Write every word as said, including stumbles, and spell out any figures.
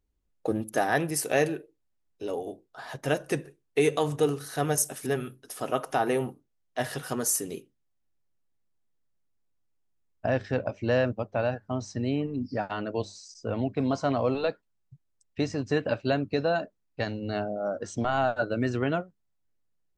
كنت عندي سؤال. لو هترتب ايه افضل خمس افلام اتفرجت عليهم اخر خمس سنين؟ آخر أفلام اتفرجت عليها خمس سنين، يعني بص ممكن مثلا أقول لك في سلسلة أفلام كده كان آه، اسمها ذا ميز رينر.